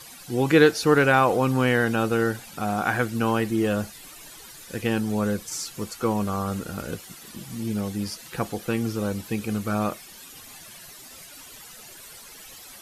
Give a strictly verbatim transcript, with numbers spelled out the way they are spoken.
we'll get it sorted out one way or another. Uh, I have no idea, again, what it's what's going on. Uh, if, you know, these couple things that I'm thinking about.